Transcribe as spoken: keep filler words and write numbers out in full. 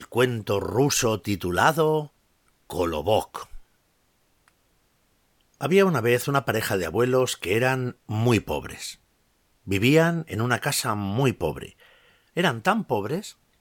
cuento ruso titulado Kolobok. Había una vez una pareja de abuelos que eran muy pobres. Vivían en una casa muy pobre. Eran tan pobres